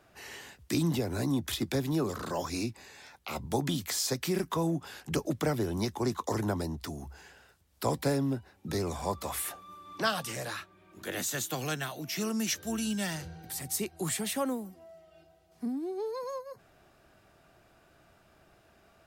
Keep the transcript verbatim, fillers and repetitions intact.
Pinďa na ní připevnil rohy a Bobík sekyrkou doupravil několik ornamentů. Totem byl hotov. Nádhera. Kde ses tohle naučil, Myšpulíne? Přeci u Šošonu. Hmm.